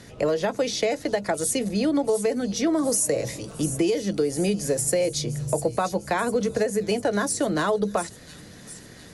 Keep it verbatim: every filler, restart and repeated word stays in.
Ela já foi chefe da Casa Civil no governo Dilma Rousseff e, desde dois mil e dezessete, ocupava o cargo de presidenta nacional do partido.